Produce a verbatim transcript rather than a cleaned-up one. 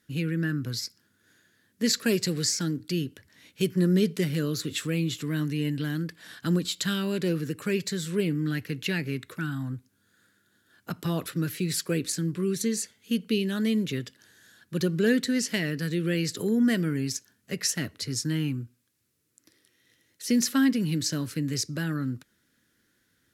he remembers. This crater was sunk deep, hidden amid the hills which ranged around the inland and which towered over the crater's rim like a jagged crown. Apart from a few scrapes and bruises, he'd been uninjured, but a blow to his head had erased all memories except his name. Since finding himself in this barren